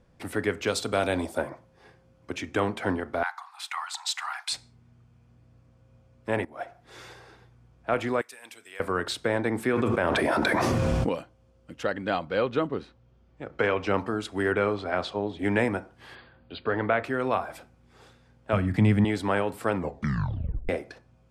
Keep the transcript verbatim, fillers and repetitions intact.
You can forgive just about anything, but you don't turn your back on the Stars and Stripes. Anyway, how'd you like to enter the ever-expanding field of bounty hunting? What? Like tracking down bail jumpers? Yeah, bail jumpers, weirdos, assholes, you name it. Just bring them back here alive. Hell, you can even use my old friend, the eight.